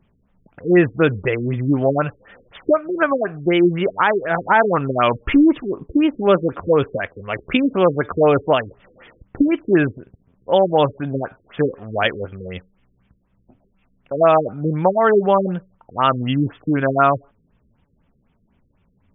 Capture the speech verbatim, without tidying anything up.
is the Daisy one. Something about Daisy, I I don't know. Peach Peach was a close second. Like Peach was a close like Peach is almost did not sit right with me. Uh, the Mario one I'm used to now.